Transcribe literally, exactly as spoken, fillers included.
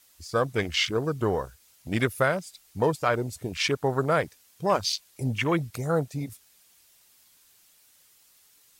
Something she'll adore. Need it fast? Most items can ship overnight. Plus, enjoy guaranteed